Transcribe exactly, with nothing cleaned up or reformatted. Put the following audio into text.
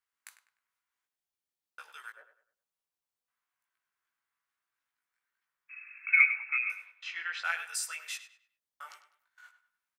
Shooter side of the slingshot.